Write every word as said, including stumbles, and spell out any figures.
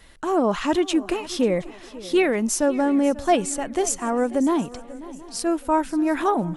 "Oh, how did you get here? Here in so lonely a place at this hour of the night, so far from your home?"